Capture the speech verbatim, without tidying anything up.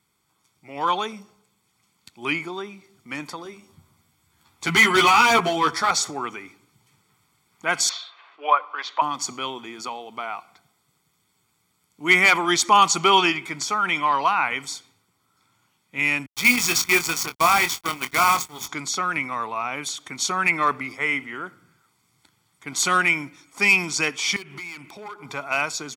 morally, legally, mentally, to be reliable or trustworthy. That's what responsibility is all about. We have a responsibility concerning our lives, and Jesus gives us advice from the Gospels concerning our lives, concerning our behavior, concerning things that should be important to us as